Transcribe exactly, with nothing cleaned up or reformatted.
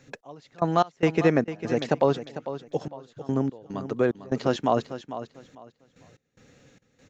alışkanlığa sevk edemedim. Mesela kitap alış, kitap alış, okuma alışkanlığım da olmadı. Böyle çalışma alış, çalışma alış, çalışma alış.